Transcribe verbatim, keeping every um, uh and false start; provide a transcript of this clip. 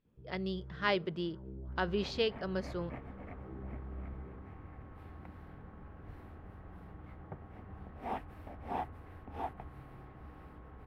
ꯑꯅꯤ ꯍꯥꯏꯕꯗꯤ ꯑꯚꯤꯁꯦꯛ ꯑꯃꯁꯨꯡ